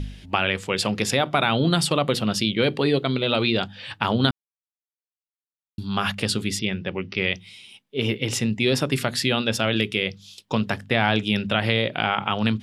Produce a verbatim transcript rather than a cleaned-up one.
para el esfuerzo, aunque sea para una sola persona. Si yo he podido cambiarle la vida a una, más que suficiente, porque el sentido de satisfacción de saber de que contacté a alguien, traje a, a una empresa